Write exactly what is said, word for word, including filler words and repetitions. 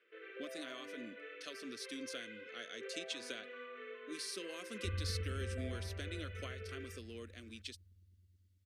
One thing I often tell some of the students I'm, I, I teach is that we so often get discouraged when we're spending our quiet time with the Lord and we just